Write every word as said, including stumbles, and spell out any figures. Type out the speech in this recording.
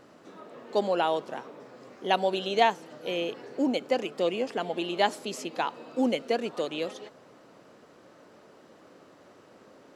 como la otra. La movilidad eh, une territorios, la movilidad física une territorios.